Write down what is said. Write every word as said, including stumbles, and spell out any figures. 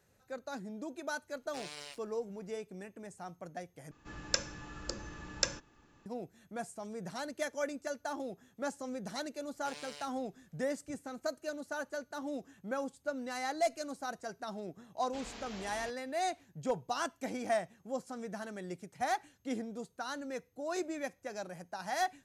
करता हिंदू की बात करता हूँ तो लोग मुझे एक मिनट में सांप्रदायिक कहते हूं। मैं संविधान के अकॉर्डिंग चलता हूं, मैं संविधान के अनुसार चलता हूं, देश की संसद के अनुसार चलता हूं, मैं उच्चतम न्यायालय के अनुसार चलता हूं और उच्चतम न्यायालय ने जो बात कही है वो संविधान में लिखित है कि हिंदुस्तान में कोई भी व्यक्ति अगर रहता है